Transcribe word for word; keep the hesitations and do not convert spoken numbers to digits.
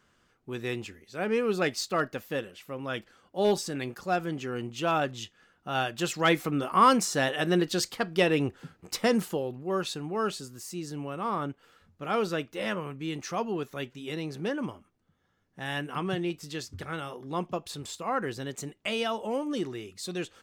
with injuries. I mean, it was like start to finish from like Olsen and Clevenger and Judge uh, just right from the onset. And then it just kept getting tenfold worse and worse as the season went on. But I was like, damn, I'm going to be in trouble with like the innings minimum. And I'm going to need to just kind of lump up some starters. And it's an A L only league. So there's